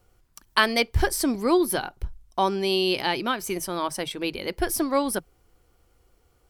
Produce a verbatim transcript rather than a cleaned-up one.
And they'd put some rules up on the, uh, you might have seen this on our social media, they put some rules up